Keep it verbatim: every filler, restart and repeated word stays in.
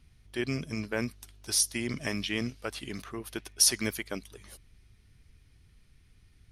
didn't invent the steam engine, but he improved it significantly.